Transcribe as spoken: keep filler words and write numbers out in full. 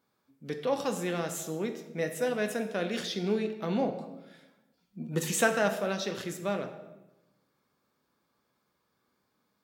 בתוך הזירה הסורית מייצר בעצם תהליך שינוי עמוק בתפיסת ההפעלה של חיזבאללה.